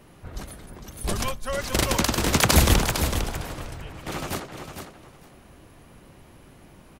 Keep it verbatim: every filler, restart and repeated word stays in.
Remote turret deployed.